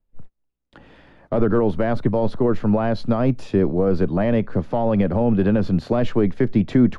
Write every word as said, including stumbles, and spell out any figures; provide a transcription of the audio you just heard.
Other girls basketball scores from last night. It was Atlantic falling at home to Denison Schleswig fifty-two